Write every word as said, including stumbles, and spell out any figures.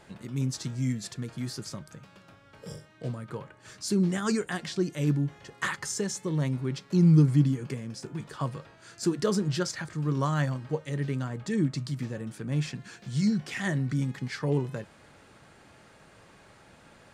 It means to use, to make use of something. Oh my god. So now you're actually able to access the language in the video games that we cover. So it doesn't just have to rely on what editing I do to give you that information. You can be in control of that.